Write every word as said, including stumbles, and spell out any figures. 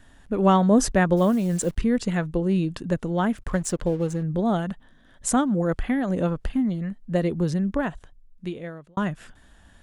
But while most Babylonians appear to have believed that the life principle was in blood, some were apparently of opinion that it was in breath, the air of life.